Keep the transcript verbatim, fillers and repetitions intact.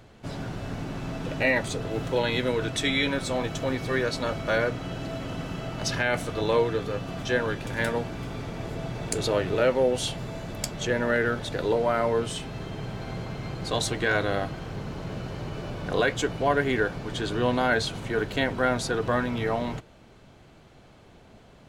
The amps that we're pulling, even with the two units, only twenty-three, that's not bad. That's half of the load of the generator can handle. There's all your levels. Generator, it's got low hours. It's also got a electric water heater, which is real nice. If you're at a campground, instead of burning your own